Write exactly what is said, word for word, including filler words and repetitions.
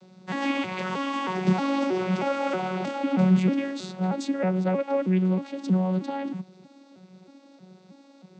Juniors, not serious, I would relocating all the time.